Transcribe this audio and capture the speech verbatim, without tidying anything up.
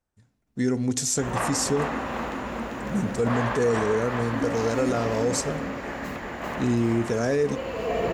Hubieron muchos sacrificios. Eventualmente lograron derrocar a la babosa y traer